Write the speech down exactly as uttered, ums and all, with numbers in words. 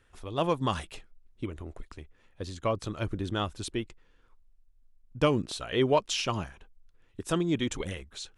For the love of Mike, he went on quickly, as his godson opened his mouth to speak, don't say what's shired. It's something you do to eggs.